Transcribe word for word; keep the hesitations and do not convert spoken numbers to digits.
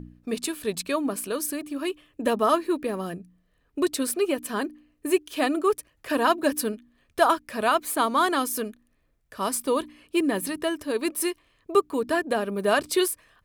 مےٚ چھ فرٛجہ كیو مسلو سۭتۍ یہوے دباو ہیُو پیوان۔ بہٕ چھس نہٕ یژھان ز کھٮ۪ن گوٚژھ خراب گژھن تہٕ اکھ خراب سامان آسن، خاص طور یہ نظر تل تھٲوتھ ز بہٕ کوتاہ دارمدار چھس۔